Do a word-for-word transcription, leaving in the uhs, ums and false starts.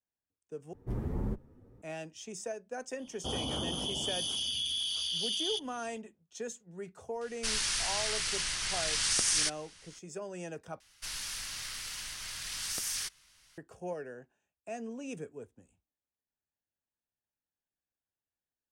the vo- and she said, that's interesting. And then she said, would you mind just recording all of the parts, you know, because she's only in a couple recorder, and leave it with me.